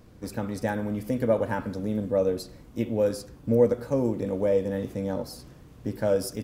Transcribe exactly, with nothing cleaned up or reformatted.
those companies down. And when you think about what happened to Lehman Brothers, it was more the code in a way than anything else, because it